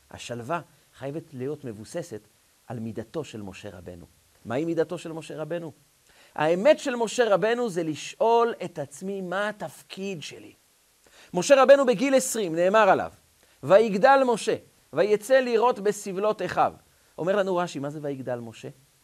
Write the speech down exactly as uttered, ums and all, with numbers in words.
השלווה חייבת להיות מבוססת על מידתו של משה רבנו. מהי מידתו של משה רבנו? האמת של משה רבנו זה לשאול את עצמי מה התפקיד שלי. משה רבנו בגיל עשרים נאמר עליו, ויגדל משה, ויצא לראות בסבלות אחיו. אומר לנו רש"י, מה זה ויגדל משה?